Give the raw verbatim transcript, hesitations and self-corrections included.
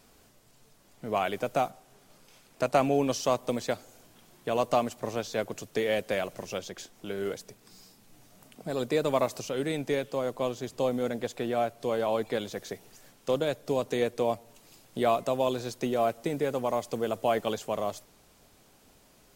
Hyvä, eli tätä, tätä muunnos-, saattamis- ja, ja lataamisprosessia kutsuttiin E T L-prosessiksi lyhyesti. Meillä oli tietovarastossa ydintietoa, joka oli siis toimijoiden kesken jaettua ja oikeelliseksi todettua tietoa. Ja tavallisesti jaettiin tietovarasto vielä paikallisvarasto